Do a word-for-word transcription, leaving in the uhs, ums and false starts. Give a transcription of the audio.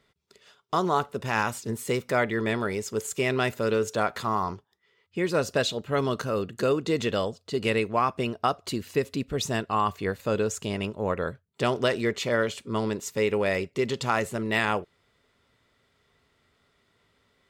Unlock the past and safeguard your memories with scan my photos dot com. Here's our special promo code GODIGITAL to get a whopping up to fifty percent off your photo scanning order. Don't let your cherished moments fade away. Digitize them now.